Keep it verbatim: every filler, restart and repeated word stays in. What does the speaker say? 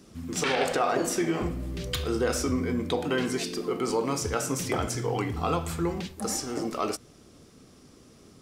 Das ist aber auch der einzige, also der ist in, in doppelter Hinsicht besonders. Erstens die einzige Originalabfüllung, das sind alles